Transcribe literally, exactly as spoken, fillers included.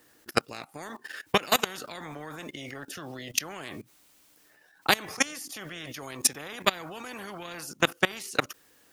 to the platform, but others are more than eager to rejoin. I am pleased to be joined today by a woman who was the face of